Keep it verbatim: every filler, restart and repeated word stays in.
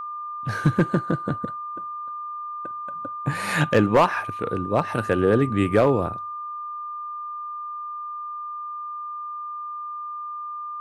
البحر البحر خلي بالك بيجوع.